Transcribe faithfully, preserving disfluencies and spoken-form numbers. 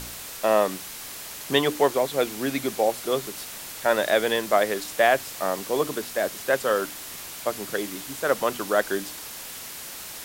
Um, Emmanuel Forbes also has really good ball skills. It's kind of evident by his stats. Um, go look up his stats. His stats are fucking crazy. He set a bunch of records